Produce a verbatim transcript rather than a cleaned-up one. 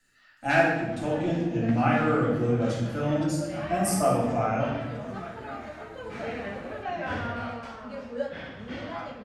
Avid Tolkien admirer of blockbuster films and Slavophile,